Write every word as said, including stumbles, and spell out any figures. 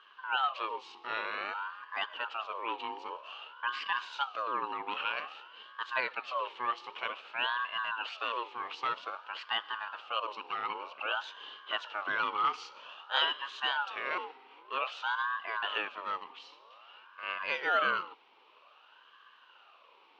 Regions, uh, located in regions, uh, are still singular on their behalf. It's an opportunity for us to kind of frame and understanding for ourselves that perspective of the freedoms and values grace has prevailed in us, and at the same time, understanding our behalf of others. And here it is.